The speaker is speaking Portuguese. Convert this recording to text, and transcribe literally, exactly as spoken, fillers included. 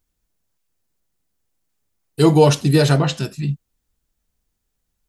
Eu gosto de viajar bastante, vi.